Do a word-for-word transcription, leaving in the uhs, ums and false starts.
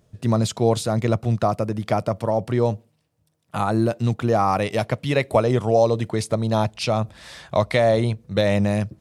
settimane scorse anche la puntata dedicata proprio al nucleare e a capire qual è il ruolo di questa minaccia. Ok? Bene.